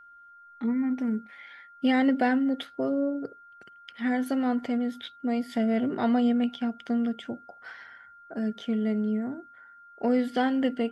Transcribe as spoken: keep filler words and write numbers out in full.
Anladım. Yani ben mutfağı her zaman temiz tutmayı severim ama yemek yaptığımda çok e, kirleniyor. O yüzden de pek